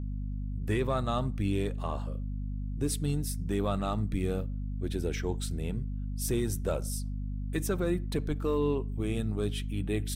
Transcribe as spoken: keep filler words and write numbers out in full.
Devanam Piye Aha. This means Devanam Piya, which is Ashok's name, says thus. It's a very typical way in which edicts